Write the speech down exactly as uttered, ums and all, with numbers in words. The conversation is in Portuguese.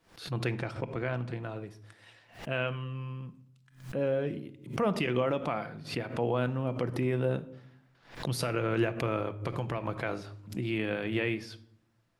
não tenho carro para pagar, não tenho nada disso. Um, uh, pronto, e agora, pá, já para o ano, à partida, começar a olhar para, para comprar uma casa. E, uh, e é isso.